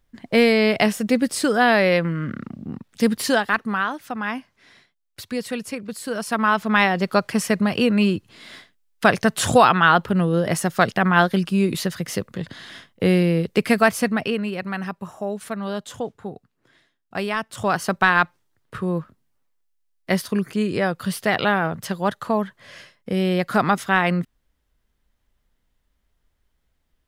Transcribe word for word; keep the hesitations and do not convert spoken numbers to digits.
Øh, altså, det betyder, øh, det betyder ret meget for mig. Spiritualitet betyder så meget for mig, at jeg godt kan sætte mig ind i folk, der tror meget på noget. Altså folk, der er meget religiøse, for eksempel. Øh, det kan godt sætte mig ind i, at man har behov for noget at tro på. Og jeg tror så bare på astrologi og krystaller og tarotkort. Øh, jeg kommer fra en